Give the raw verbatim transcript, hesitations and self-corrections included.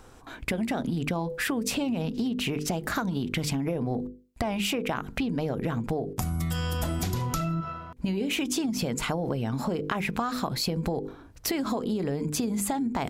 整整一周，数千人一直在抗议这项任务，但市长并没有让步。纽约市竞选财务委员会二十八号宣布，最后一轮近三百